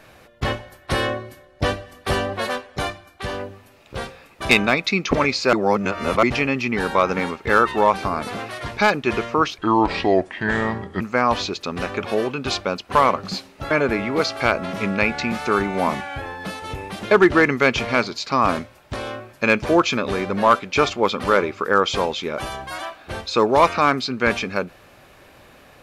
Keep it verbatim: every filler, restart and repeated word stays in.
In nineteen twenty-seven, a Norwegian engineer by the name of Erik Rothheim patented the first aerosol can and valve system that could hold and dispense products. Granted a U S patent in nineteen thirty-one. Every great invention has its time, and unfortunately the market just wasn't ready for aerosols yet. So Rothheim's invention had